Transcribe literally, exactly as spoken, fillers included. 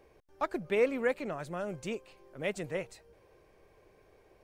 I could barely recognise my own dick. Imagine that.